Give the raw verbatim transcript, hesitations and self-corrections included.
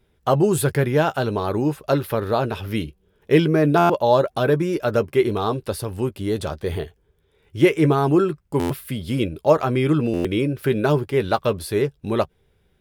ابو زكريا المعروف الفرّاء نحوی، علم نحو اور عربی ادب کے امام تصور کیے جاتے ہیں۔ یہ امام الکوفیین اور امیر المؤمنین فی النحو کے لقب سے ملقب